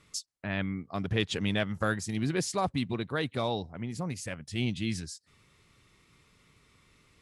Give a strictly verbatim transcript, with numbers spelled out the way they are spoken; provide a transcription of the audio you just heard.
um, on the pitch. I mean, Evan Ferguson, he was a bit sloppy, but a great goal. I mean, he's only seventeen, Jesus.